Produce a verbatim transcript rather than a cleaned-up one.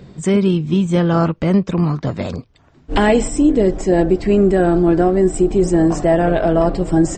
țării vizelor pentru moldoveni. I see that uh, between the Moldovan citizens there are a lot of